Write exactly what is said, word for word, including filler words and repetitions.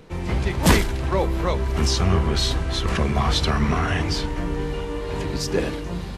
Dig, dig, rope, rope. And some of us sort of lost our minds. I think it's dead.